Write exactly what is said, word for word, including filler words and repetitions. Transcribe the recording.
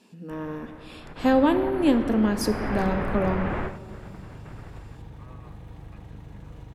Nah, hewan yang termasuk dalam kelompok